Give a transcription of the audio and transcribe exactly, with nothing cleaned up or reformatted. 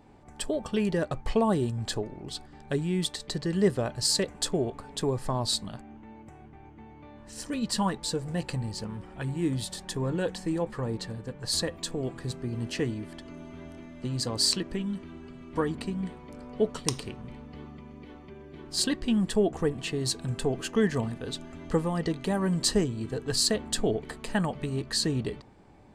Torque leader applying tools are used to deliver a set torque to a fastener. Three types of mechanism are used to alert the operator that the set torque has been achieved. These are slipping, braking or clicking. Slipping torque wrenches and torque screwdrivers provide a guarantee that the set torque cannot be exceeded.